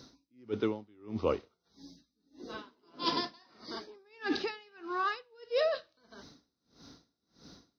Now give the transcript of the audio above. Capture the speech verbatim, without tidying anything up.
But there won't be room for you. You mean I can't even ride with you?